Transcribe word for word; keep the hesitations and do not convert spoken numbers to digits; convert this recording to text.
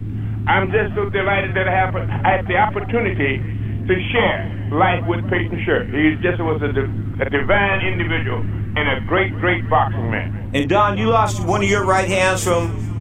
I'm just so delighted that I have I had the opportunity to share life with Peyton Sherk. He just was a, a divine individual and a great, great boxing man. And Don, you lost one of your right hands from